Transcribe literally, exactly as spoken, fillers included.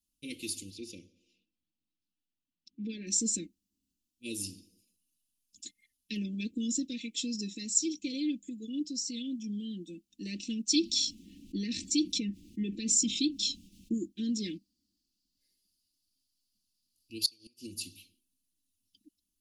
La question, c'est ça. Voilà, c'est ça. Vas-y. Alors, on va commencer par quelque chose de facile. Quel est le plus grand océan du monde? L'Atlantique, l'Arctique, le Pacifique ou Indien? L'océan Atlantique.